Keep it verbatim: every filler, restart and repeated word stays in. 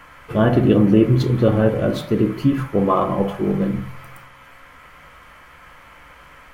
Sie bestreitet ihren Lebensunterhalt als Detektiv-Romanautorin.